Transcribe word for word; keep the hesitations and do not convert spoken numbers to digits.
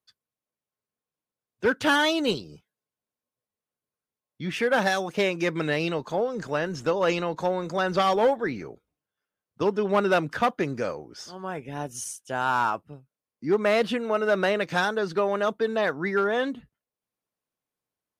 They're tiny. You sure the hell can't give them an anal colon cleanse. They'll anal colon cleanse all over you. They'll do one of them cup and goes. Oh, my God, stop. You imagine one of them anacondas going up in that rear end?